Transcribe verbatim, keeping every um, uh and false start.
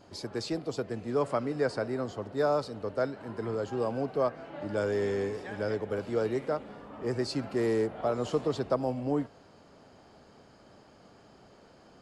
setecientas setenta y dos familias salieron sorteadas en total entre los de ayuda mutua y la de, y la de cooperativa directa. Es decir que para nosotros estamos muy